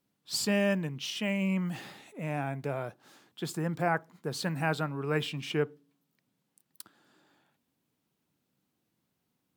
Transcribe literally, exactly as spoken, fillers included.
sin and shame and uh, just the impact that sin has on relationship.